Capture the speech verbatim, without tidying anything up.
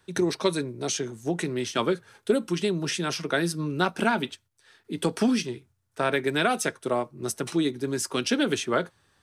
mikrouszkodzeń naszych włókien mięśniowych, które później musi nasz organizm naprawić. I to później ta regeneracja, która następuje, gdy my skończymy wysiłek,